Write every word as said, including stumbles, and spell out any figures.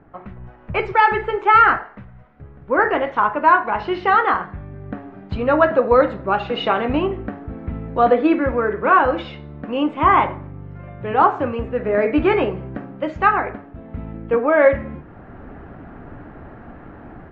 It's Rabbits and Tap. We're going to talk about Rosh Hashanah. Do you know what the words Rosh Hashanah mean? Well, the Hebrew word Rosh means head, but it also means the very beginning, the start. The word